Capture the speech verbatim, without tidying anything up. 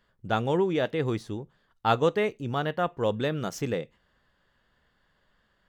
ডাঙৰো ইয়াতে হৈছোঁ আগতে ইমান এটা প্ৰব্লেম নাছিলে